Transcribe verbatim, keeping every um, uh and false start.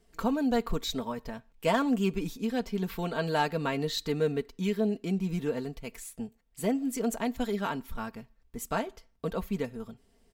Willkommen bei Kutschenreuter. Gern gebe ich Ihrer Telefonanlage meine Stimme mit Ihren individuellen Texten. Senden Sie uns einfach Ihre Anfrage. Bis bald und auf Wiederhören.